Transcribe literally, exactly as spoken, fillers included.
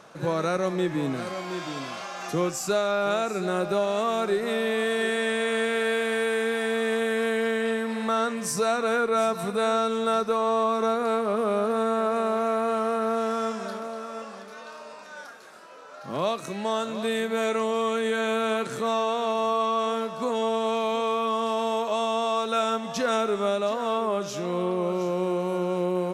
پاره رو میبینه تو سر نداری، من سر رفتن ندارم. آخ ماندی به روی خاک و عالم کربلا شد.